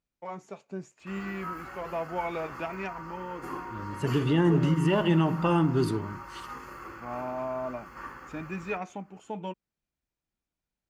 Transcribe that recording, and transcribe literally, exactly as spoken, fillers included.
pour un certain style, histoire d'avoir la dernière mode. Ça devient un désir et non pas un besoin. Voilà. C'est un désir à cent pour cent dans